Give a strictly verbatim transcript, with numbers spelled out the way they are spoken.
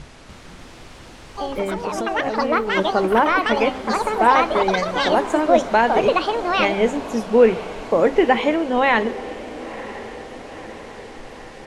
آآ اتبسطت أوي وطلّعت حاجات بس بعد يعني طلّعت سمك بس بعد إيه، يعني لازم تصبري، فقُلت ده حلو إن هو يعلّمِك